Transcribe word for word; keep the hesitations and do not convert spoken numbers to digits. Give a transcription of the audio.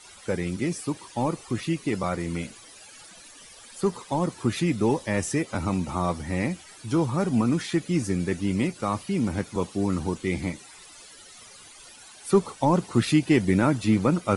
करेंगे सुख और खुशी के बारे में। सुख और खुशी दो ऐसे अहम भाव हैं जो हर मनुष्य की जिंदगी में काफी महत्वपूर्ण होते हैं। सुख और खुशी के बिना जीवन